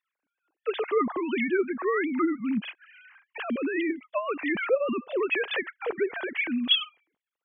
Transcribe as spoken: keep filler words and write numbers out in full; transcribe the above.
But the so-called leader of the growing movement, Tammany, argued for unapologetic public elections.